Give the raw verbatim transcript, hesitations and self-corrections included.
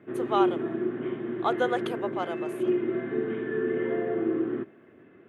Varım. Adana kebap arabası.